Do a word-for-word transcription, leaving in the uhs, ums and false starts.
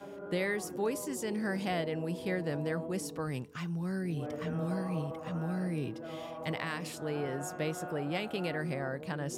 There's voices in her head, and we hear them. They're whispering, I'm worried, I'm worried, I'm worried. And Ashley is basically yanking at her hair, kind of